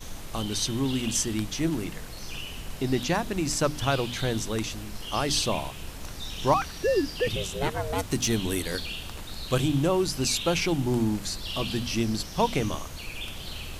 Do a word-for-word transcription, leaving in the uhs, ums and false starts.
on the Cerulean City gym leader. In the Japanese subtitled translation I saw, Brock has never met the gym leader, but he knows the special moves of the gym's Pokemon.